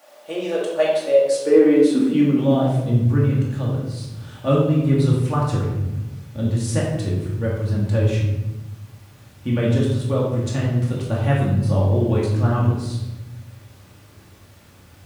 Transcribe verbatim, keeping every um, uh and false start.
He that paints the experience of human life in brilliant colours only gives a flattering and deceptive representation. He may just as well pretend that the heavens are always cloudless.